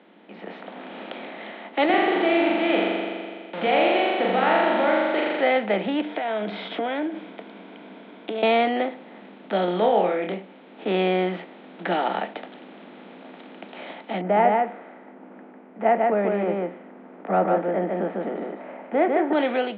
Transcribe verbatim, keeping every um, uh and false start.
And that's what David did. David, the Bible, verse six says that he found strength in the Lord his God. And that's, that's, that's where it is, brothers and sisters. This is when it really